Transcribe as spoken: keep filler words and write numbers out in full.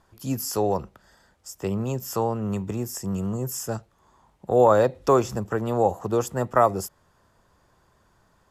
Птица он. Стремится он не бриться, не мыться. О, это точно про него. Художественная правда.